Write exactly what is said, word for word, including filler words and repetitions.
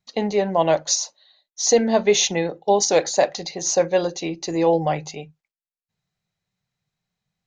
Indian monarchs, Simhavishnu also accepted his servility to the Almighty.